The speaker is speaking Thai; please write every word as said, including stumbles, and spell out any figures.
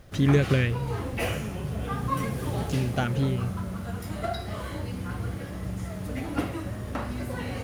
พี่เลือกเลยกินตามพี่